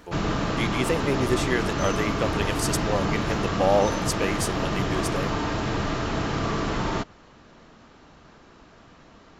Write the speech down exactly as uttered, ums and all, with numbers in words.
Do you think maybe this year that are they going to put emphasis more on getting him the ball in space and letting him do his thing?